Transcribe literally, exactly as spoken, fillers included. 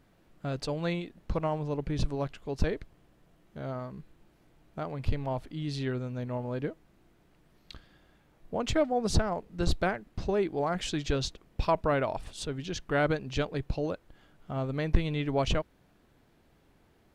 Uh, it's only put on with a little piece of electrical tape. Um, that one came off easier than they normally do. Once you have all this out, this back plate will actually just pop right off. So if you just grab it and gently pull it, uh, the main thing you need to watch out